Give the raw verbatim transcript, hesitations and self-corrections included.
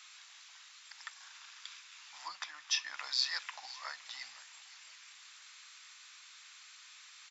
выключи розетку один